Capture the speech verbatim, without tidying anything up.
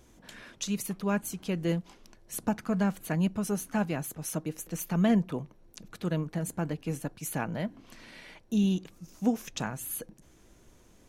Czyli w sytuacji, kiedy spadkodawca nie pozostawia po sobie testamentu, w którym ten spadek jest zapisany, i wówczas